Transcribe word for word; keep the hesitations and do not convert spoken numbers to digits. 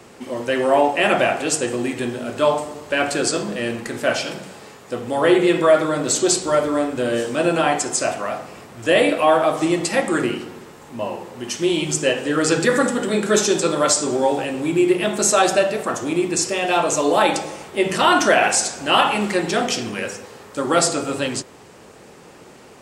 or they were all Anabaptists. They believed in adult baptism and confession. The Moravian Brethren, the Swiss Brethren, the Mennonites, et cetera, they are of the integrity mode, which means that there is a difference between Christians and the rest of the world, and we need to emphasize that difference. We need to stand out as a light in contrast, not in conjunction with, the rest of the things.